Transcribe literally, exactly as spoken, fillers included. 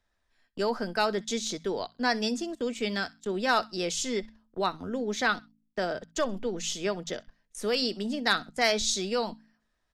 有很高的支持度哦。那年轻族群呢，主要也是网络上的重度使用者，所以民进党在使用